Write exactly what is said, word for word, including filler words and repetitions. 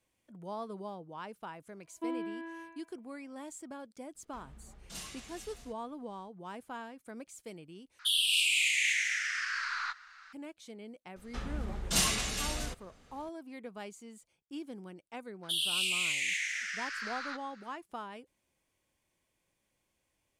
Wall-to-wall Wi-Fi from Xfinity, you could worry less about dead spots. Because with wall-to-wall Wi-Fi from Xfinity, connection in every room, and power for all of your devices, even when everyone's online. That's wall-to-wall Wi-Fi.